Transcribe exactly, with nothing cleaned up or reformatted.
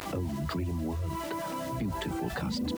own dream world. Beautiful cousins.